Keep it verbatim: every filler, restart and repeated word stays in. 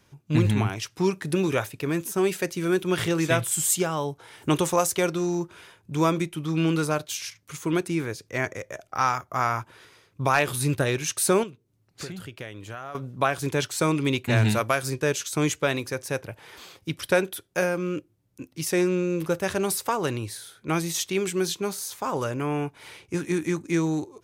Muito uhum. mais, porque demograficamente são efetivamente uma realidade Sim. social. Não estou a falar sequer do, do âmbito do mundo das artes performativas. É, é, há, há bairros inteiros que são porto-riquenhos, há bairros inteiros que são dominicanos, uhum. há bairros inteiros que são hispânicos, etcétera. E portanto, um, isso em Inglaterra não se fala nisso. Nós existimos, mas não se fala. Não... Eu, eu, eu, eu